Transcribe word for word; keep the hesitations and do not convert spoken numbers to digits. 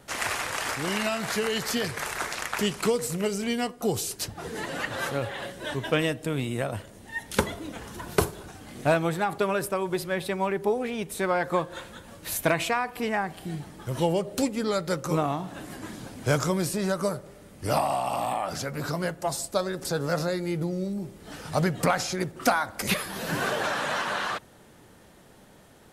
Oni nám včera ještě ty koc zmrzli na kost. To úplně tuhý, ale... Ale možná v tomhle stavu bychom ještě mohli použít, třeba jako strašáky nějaký. Jako odpudidla takové. No. Jako myslíš, jako... Já, že bychom je postavili před veřejný dům, aby plašili ptáky.